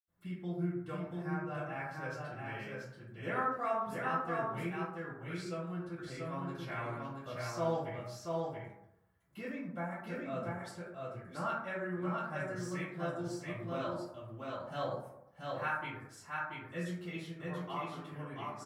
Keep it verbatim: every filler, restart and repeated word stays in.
people who don't people have that don't access, have that today. access today. There are problems there out, are there problems waiting, out there waiting for someone to take on the challenge, on the of, challenge solving, of solving. Giving back, giving to, back others. to others. Not everyone Not has everyone the same levels, same levels of wealth, health, health, happiness, happiness, education, education, opportunities.